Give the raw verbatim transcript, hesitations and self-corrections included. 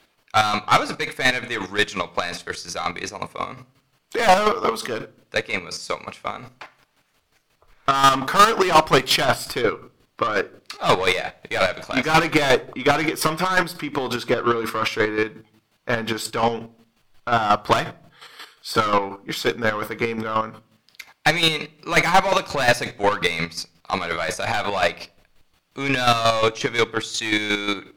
Um, I was a big fan of the original Plants versus. Zombies on the phone. Yeah, that was good. That game was so much fun. Um, currently, I'll play chess too, but oh well, yeah, you gotta have a class. You gotta get, you gotta get. Sometimes people just get really frustrated and just don't uh, play. So you're sitting there with a game going. I mean, like I have all the classic board games on my device. I have like Uno, Trivial Pursuit,